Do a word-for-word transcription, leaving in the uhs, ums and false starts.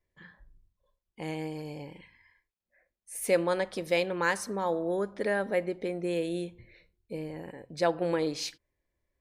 É... Semana que vem, no máximo a outra, vai depender aí é, de algumas